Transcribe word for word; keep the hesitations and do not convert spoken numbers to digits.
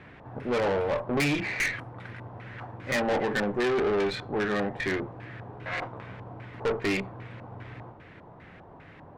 little leash, and what we're going to do is we're going to put the